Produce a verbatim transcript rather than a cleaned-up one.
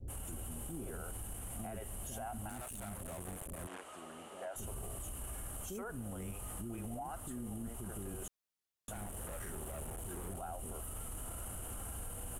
hear at that amount of three decibels. Certainly, we want to reproduce sound pressure level throughout.